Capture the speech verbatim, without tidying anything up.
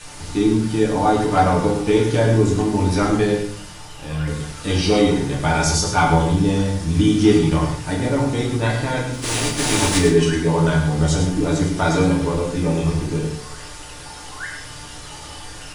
این که آقای تو قرارداد قید کردیم و اینا ملزم به اجرای بوده بر اساس قوانین لیگ ایران. اگر اون قید نکردید که بهش بگه آقا نکن، مثلا از این فضای مطالعات ایرانی که داره